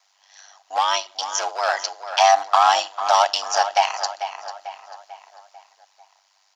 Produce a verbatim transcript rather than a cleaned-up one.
Why in the world am I not in the bed?